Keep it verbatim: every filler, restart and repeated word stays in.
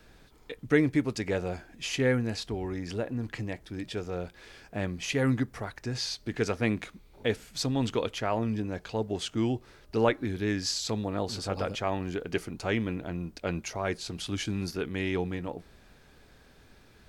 bringing people together, sharing their stories, letting them connect with each other, um, sharing good practice, because I think if someone's got a challenge in their club or school, the likelihood is someone else has had that it. challenge at a different time and, and, and tried some solutions that may or may not